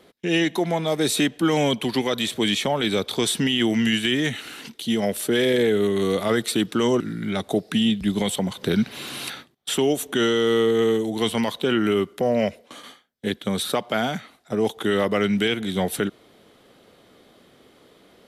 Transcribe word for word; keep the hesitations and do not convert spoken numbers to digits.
Et comme on avait ces plans toujours à disposition, on les a transmis au musée qui ont fait euh, avec ces plans la copie du Grand Saint-Martel. Sauf qu'au Grand Saint-Martel, le pont est un sapin, alors qu'à Ballenberg, ils ont fait